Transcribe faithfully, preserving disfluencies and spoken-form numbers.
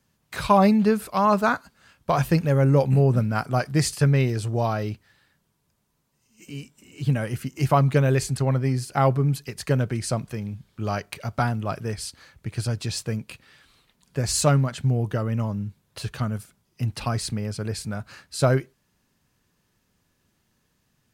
kind of are that, but I think they're a lot more than that. Like, this to me is why, you know, if if I'm going to listen to one of these albums, it's going to be something like a band like this, because I just think there's so much more going on to kind of entice me as a listener. So